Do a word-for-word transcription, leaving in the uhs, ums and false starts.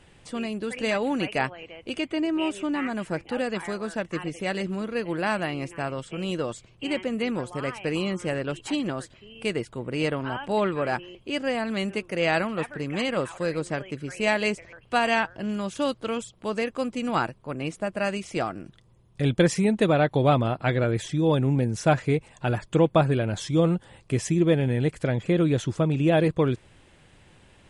Es una industria única y que tenemos una manufactura de fuegos artificiales muy regulada en Estados Unidos y dependemos de la experiencia de los chinos que descubrieron la pólvora y realmente crearon los primeros fuegos artificiales para nosotros poder continuar con esta tradición. El presidente Barack Obama agradeció en un mensaje a las tropas de la nación que sirven en el extranjero y a sus familiares por el